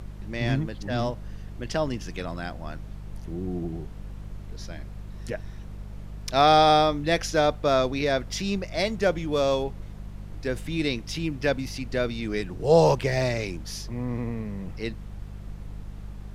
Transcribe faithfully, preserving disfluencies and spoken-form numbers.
Man, mm-hmm. Mattel, mm-hmm. Mattel needs to get on that one. Ooh, just saying. Yeah. Um, next up, uh, we have Team N W O defeating Team W C W in War Games. Mm. It